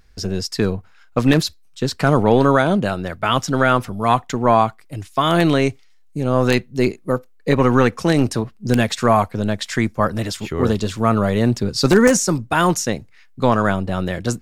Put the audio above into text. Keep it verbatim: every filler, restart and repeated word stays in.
of this too, of nymphs just kind of rolling around down there, bouncing around from rock to rock. And finally, you know, they, they are able to really cling to the next rock or the next tree part, and they just sure. or they just run right into it. So there is some bouncing going around down there. Does